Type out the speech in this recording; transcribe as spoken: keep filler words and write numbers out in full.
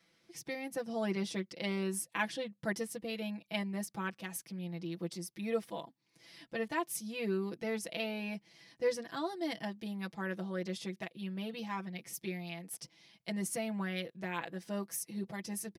Experience of Holy District is actually participating in this podcast community, which is beautiful. But if that's you, there's a there's an element of being a part of the Holy District that you maybe haven't experienced in the same way that the folks who participate